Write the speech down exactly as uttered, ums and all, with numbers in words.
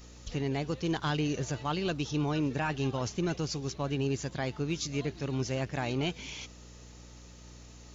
Negotin, ali zahvalila bih i mojim dragim gostima, to su gospodin Ivica Trajković, direktor Muzeja Krajine,